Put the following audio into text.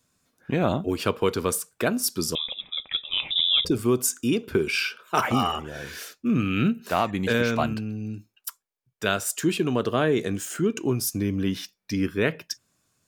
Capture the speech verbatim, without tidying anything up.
Ja. Oh, ich habe heute was ganz Besonderes. Heute wird's episch. Haha. hm. Da bin ich ähm, gespannt. Das Türchen Nummer drei entführt uns nämlich direkt